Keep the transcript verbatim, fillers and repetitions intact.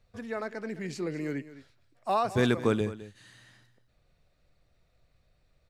ਜਾਣਾ ਕਦੇ ਨਹੀਂ ਫੀਸ ਲੱਗਣੀ ਉਹਦੀ। ਆ ਬਿਲਕੁਲ